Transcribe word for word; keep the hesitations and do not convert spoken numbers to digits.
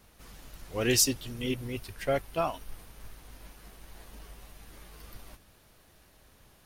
What is it you need me to track down?